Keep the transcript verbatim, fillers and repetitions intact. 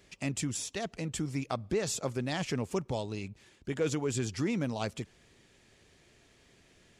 and to step into the abyss of the National Football League because it was his dream in life to